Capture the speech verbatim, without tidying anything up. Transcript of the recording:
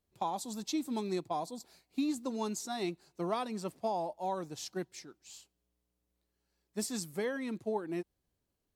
apostles, the chief among the apostles, he's the one saying the writings of Paul are the Scriptures. This is very important.